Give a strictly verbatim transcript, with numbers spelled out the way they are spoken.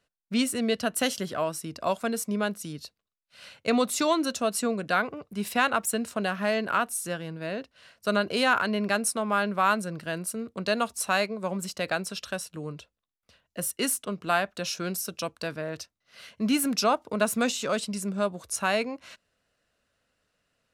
wie es in mir tatsächlich aussieht, auch wenn es niemand sieht. Emotionen, Situationen, Gedanken, die fernab sind von der heilen Arztserienwelt, sondern eher an den ganz normalen Wahnsinn grenzen und dennoch zeigen, warum sich der ganze Stress lohnt. Es ist und bleibt der schönste Job der Welt. In diesem Job, und das möchte ich euch in diesem Hörbuch zeigen,